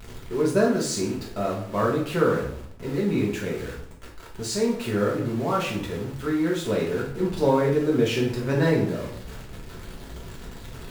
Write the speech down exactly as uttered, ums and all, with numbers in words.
It was then the seat of Barney Curran, an Indian trader, the same Curran whom Washington, three years later, employed in the mission to Venango.